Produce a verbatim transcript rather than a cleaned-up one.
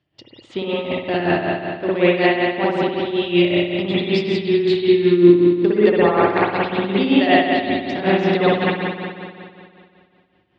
seeing uh, the way that Y C P introduces you to the broader Catholic community that sometimes you don't have